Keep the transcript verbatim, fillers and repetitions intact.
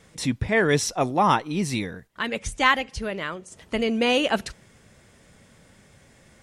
to Paris a lot easier. I'm ecstatic to announce that in May of